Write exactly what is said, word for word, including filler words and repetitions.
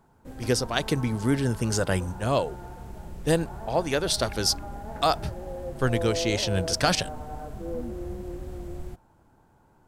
Because if I can be rooted in things that I know, then all the other stuff is up for negotiation and discussion.